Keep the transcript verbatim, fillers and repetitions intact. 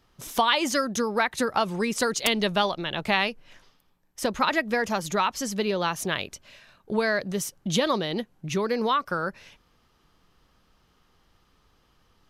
Pfizer Director of Research and Development, okay? So Project Veritas drops this video last night where this gentleman, Jordan Walker,